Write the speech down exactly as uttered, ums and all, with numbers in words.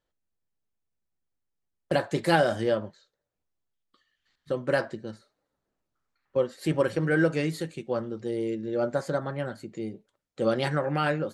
practicadas, digamos. Son prácticas. Por, sí, por ejemplo, él lo que dice es que cuando te levantás a la mañana, si te, te bañás normal, o